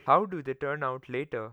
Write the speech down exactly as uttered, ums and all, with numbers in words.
How do they turn out later?